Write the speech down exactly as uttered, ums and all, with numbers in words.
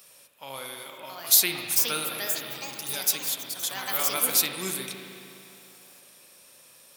og, øh, og, og se nogle forbedringer i de her ting, som, som man gør, og i hvert fald se en udvikling.